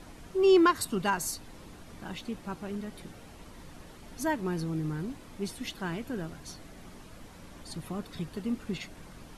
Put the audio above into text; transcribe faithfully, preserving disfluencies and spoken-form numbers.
Nie machst du das. Da steht Papa in der Tür. Sag mal, Sohnemann, willst du Streit oder was? Sofort kriegt er den Plüsch.